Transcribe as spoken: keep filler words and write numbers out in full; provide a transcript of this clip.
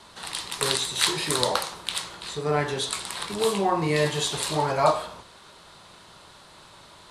is the sushi roll. So then I just do one more in the end just to form it up.